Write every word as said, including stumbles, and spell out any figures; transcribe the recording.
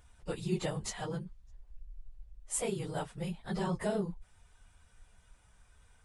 But you don't, Helen. Say you love me, and I'll go.